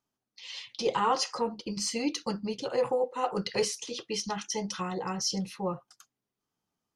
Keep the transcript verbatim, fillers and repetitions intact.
Die Art kommt in Süd- und Mitteleuropa und östlich bis nach Zentralasien vor.